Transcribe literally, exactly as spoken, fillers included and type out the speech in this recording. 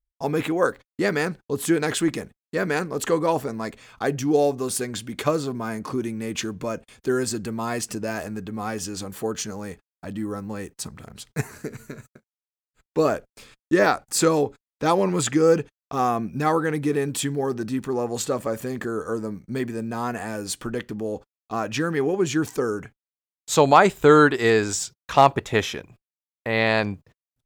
I'll make it work. Yeah, man, let's do it next weekend. Yeah, man, let's go golfing. Like, I do all of those things because of my including nature, but there is a demise to that, and the demise is, unfortunately, I do run late sometimes. But, yeah, so that one was good. Um, now we're going to get into more of the deeper level stuff, I think, or, or the maybe the non as predictable. Uh, Jeremy, what was your third? So my third is competition. And